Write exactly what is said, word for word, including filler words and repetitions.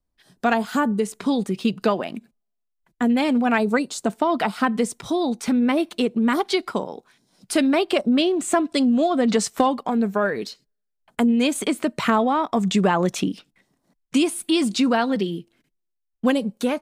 but I had this pull to keep going. And then when I reached the fog, I had this pull to make it magical, to make it mean something more than just fog on the road. And this is the power of duality. This is duality. When it gets